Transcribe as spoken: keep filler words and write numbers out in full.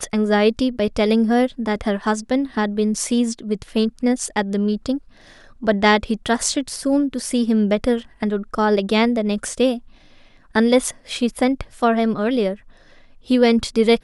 anxiety by telling her that her husband had been seized with faintness at the meeting, but that he trusted soon to see him better and would call again the next day, unless she sent for him earlier. He went direct